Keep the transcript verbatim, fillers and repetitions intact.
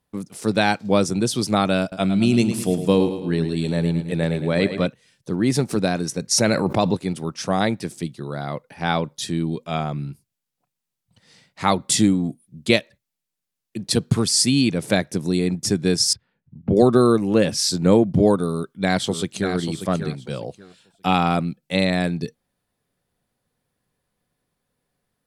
for that was, and this was not a, a meaningful vote really in any in any way, but the reason for that is that Senate Republicans were trying to figure out how to um, how to get to proceed effectively into this borderless, no border national security national funding security. bill, um, and